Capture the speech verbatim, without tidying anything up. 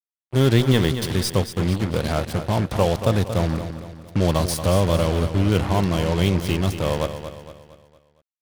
Nu ringer vi Kristoffer Nyberg här för han pratar lite om månadsstövare och hur han har jagat in sina stövare.